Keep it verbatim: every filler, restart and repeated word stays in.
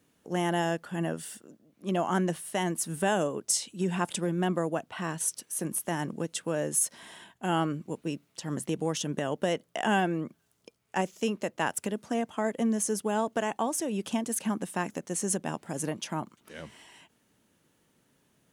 Lana kind of, you know, on the fence vote, you have to remember what passed since then, which was um, what we term as the abortion bill. But um, I think that that's going to play a part in this as well. But I also, you can't discount the fact that this is about President Trump. Yeah.